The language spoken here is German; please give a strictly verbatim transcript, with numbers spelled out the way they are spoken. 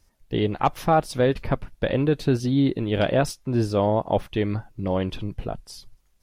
Den Abfahrts-Weltcup beendete sie in ihrer ersten Saison auf dem neunten Platz.